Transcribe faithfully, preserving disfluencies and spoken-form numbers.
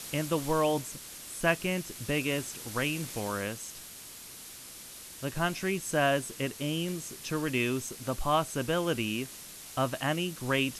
in the world's second biggest rainforest. The country says it aims to reduce the possibility of any great